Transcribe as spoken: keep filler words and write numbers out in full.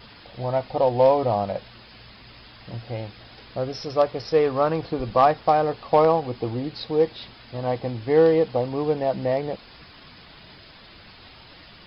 when I put a load on it. Okay. Now this is, like I say, running through the bifilar coil with the reed switch, and I can vary it by moving that magnet